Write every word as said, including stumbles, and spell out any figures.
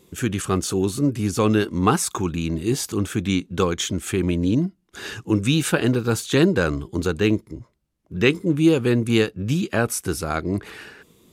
Für die Franzosen die Sonne maskulin ist und für die Deutschen feminin? Und wie verändert das Gendern unser Denken? Denken wir, wenn wir die Ärzte sagen,